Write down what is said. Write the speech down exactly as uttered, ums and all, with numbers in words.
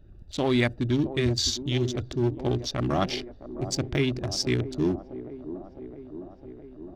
So all you have to do is use a tool called SEMrush. It's a paid S E O tool.